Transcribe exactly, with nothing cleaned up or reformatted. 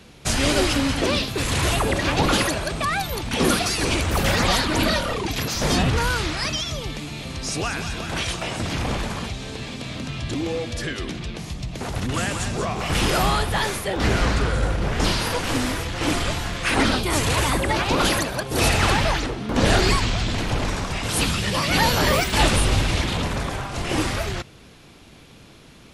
Slap. Duel two. Let's rock. Counter.